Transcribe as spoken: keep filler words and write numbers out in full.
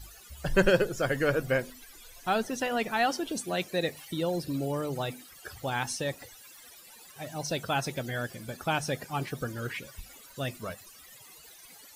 Sorry, go ahead, Ben. I was gonna say, like, I also just like that it feels more like classic. I'll say classic American, but classic entrepreneurship. Like, right.